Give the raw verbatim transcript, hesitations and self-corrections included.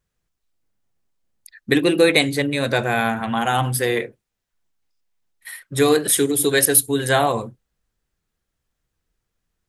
बिल्कुल कोई टेंशन नहीं होता था। हम आराम से, जो शुरू सुबह से स्कूल जाओ।